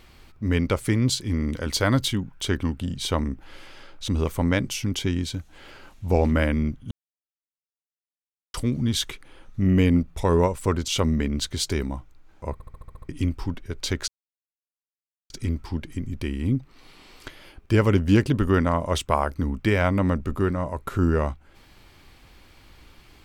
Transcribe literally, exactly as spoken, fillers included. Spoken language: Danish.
Men der findes en alternativ teknologi, som, som hedder formandsyntese, hvor man elektronisk, men prøver at få det som menneskestemmer og input af tekst input ind i det, ikke? Der, hvor det virkelig begynder at sparke nu, det er, når man begynder at køre